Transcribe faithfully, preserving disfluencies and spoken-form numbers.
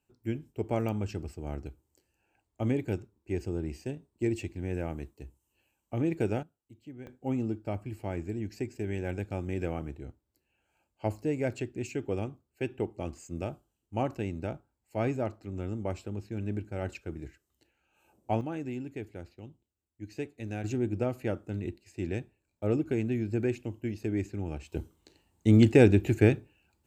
Dün toparlanma çabası vardı. Amerika piyasaları ise geri çekilmeye devam etti. Amerika'da iki ve on yıllık tahvil faizleri yüksek seviyelerde kalmaya devam ediyor. Haftaya gerçekleşecek olan Fed toplantısında Mart ayında faiz arttırımlarının başlaması yönünde bir karar çıkabilir. Almanya'da yıllık enflasyon, yüksek enerji ve gıda fiyatlarının etkisiyle Aralık ayında yüzde beş nokta üç seviyesine ulaştı. İngiltere'de TÜFE